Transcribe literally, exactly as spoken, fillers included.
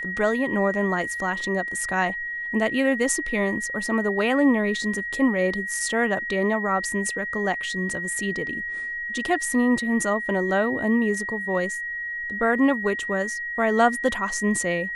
the brilliant northern lights flashing up the sky, and that either this appearance or some of the wailing narrations of Kinraid had stirred up Daniel Robson's recollections of a sea ditty, which he kept singing to himself in a low, unmusical voice, the burden of which was, "For I loves the tossin' say,"